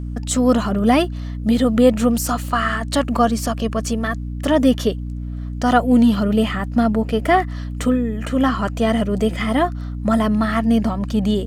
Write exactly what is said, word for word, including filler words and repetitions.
चोरहरूलाई मेरो बेडरुम सफाचट गरिसकेपछि मात्र देखेँ, तर उनीहरूले हातमा बोकेका ठुलठुला हतियारहरू देखाएर मलाई मार्ने धम्की दिए।